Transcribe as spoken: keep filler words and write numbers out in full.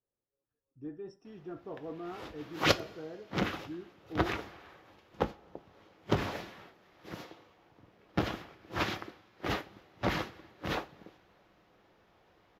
Des vestiges d'un port romain et d'une chapelle du au